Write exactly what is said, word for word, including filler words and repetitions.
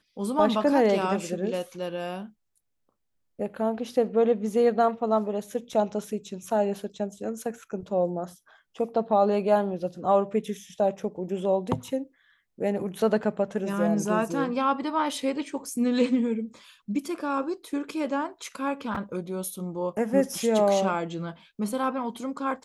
O zaman Başka bakak nereye ya şu gidebiliriz? biletlere. Ya kanka işte böyle vizeyirden falan böyle sırt çantası için sadece sırt çantası alırsak sıkıntı olmaz. Çok da pahalıya gelmiyor zaten. Avrupa içi uçuşlar çok ucuz olduğu için yani ucuza da kapatırız Yani yani zaten geziyi. ya bir de ben şeyde çok sinirleniyorum. Bir tek abi Türkiye'den çıkarken ödüyorsun bu yurt Evet dışı çıkış ya. harcını. Mesela ben oturum kartı